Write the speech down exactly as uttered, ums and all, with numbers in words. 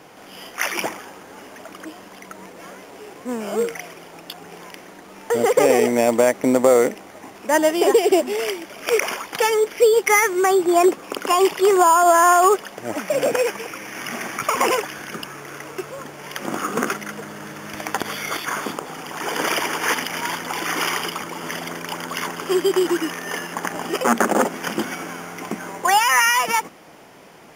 Okay, now back in the boat. Dale, Via. Thanks, you grabbed my hand. Thank you, Lolo. Where are the